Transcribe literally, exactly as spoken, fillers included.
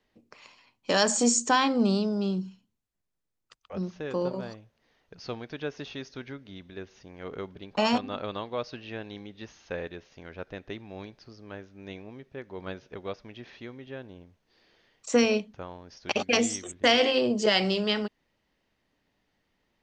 Eu assisto anime Pode um ser pouco. também. Eu sou muito de assistir Estúdio Ghibli, assim. Eu, eu brinco que É, eu não, eu não gosto de anime de série, assim. Eu já tentei muitos, mas nenhum me pegou. Mas eu gosto muito de filme de anime. sei. Então, É Estúdio que a Ghibli. série de anime é muito